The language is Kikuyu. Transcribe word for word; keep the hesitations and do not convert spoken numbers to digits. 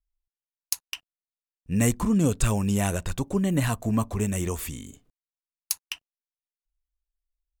Naikuru nĩyo taũni ya gatatũ kũneneha kuma kũrĩ Nairobi.